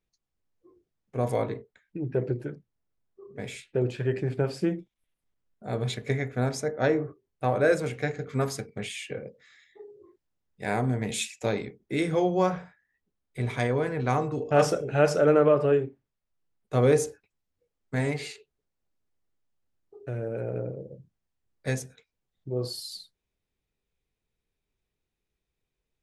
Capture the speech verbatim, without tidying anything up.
برافو عليك. انت بت... ماشي. انت بتشككني في نفسي. أنا بشككك في نفسك، أيوه طبعا لازم أشككك في نفسك، مش يا عم ماشي. طيب إيه هو الحيوان اللي عنده هسأل أقوى؟ هسأل انا بقى طيب. طب اسأل. ماشي. آه... اسأل. بص.